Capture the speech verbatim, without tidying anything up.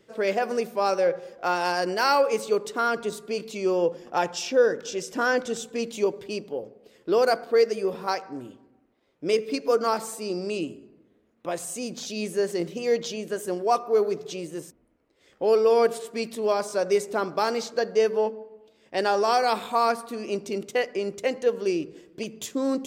Pray, Heavenly Father, uh, now it's your time to speak to your uh, church. It's time to speak to your people. Lord, I pray that you hide me. May people not see me, but see Jesus and hear Jesus and walk with Jesus. Oh, Lord, speak to us at this time. Banish the devil and allow our hearts to intent- intentively be tuned